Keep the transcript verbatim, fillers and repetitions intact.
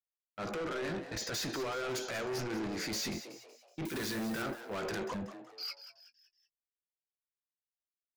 La torre està situada als peus de l'edifici i presenta quatre còmpassos.